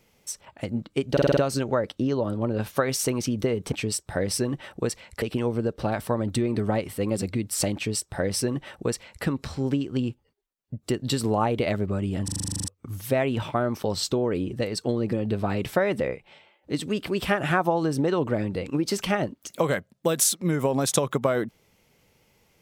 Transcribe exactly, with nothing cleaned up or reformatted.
And it doesn't work. Elon, one of the first things he did, centrist person, was taking over the platform and doing the right thing as a good centrist person, was completely d- just lie to everybody, and very harmful story that is only going to divide further. It's, we, we can't have all this middle grounding. We just can't. Okay, let's move on. Let's talk about